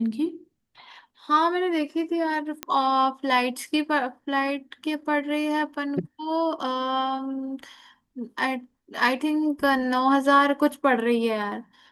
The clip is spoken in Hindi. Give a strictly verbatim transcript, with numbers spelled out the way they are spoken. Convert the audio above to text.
इनकी। हाँ मैंने देखी थी यार, फ्लाइट्स की फ्लाइट की पड़ रही है अपन को। आई थिंक नौ हजार कुछ पड़ रही है यार।